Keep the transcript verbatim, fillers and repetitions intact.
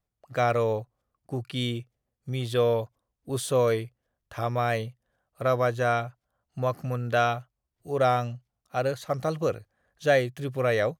गार', cookie, मिज', उचय, धामाय, राभाजा, मघ मुन्दा, उरां आरो सान्थालफोर जाय त्रिपुरायाव